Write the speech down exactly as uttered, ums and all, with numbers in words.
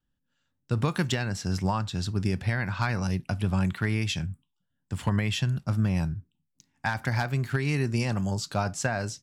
The book of Genesis launches with the apparent highlight of divine creation, the formation of man. After having created the animals, God says,